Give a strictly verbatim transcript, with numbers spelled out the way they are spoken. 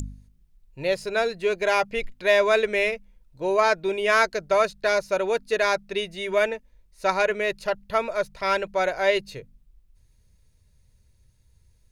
National geographic ट्रैवलमे Goa दुनियाक दस टा सर्वोच्च रात्रिजीवन शहरमे छठम स्थानपर अछि।